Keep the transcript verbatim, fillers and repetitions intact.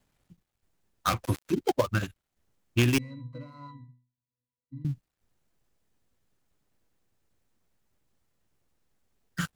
Ah, continua, né? Ele entra.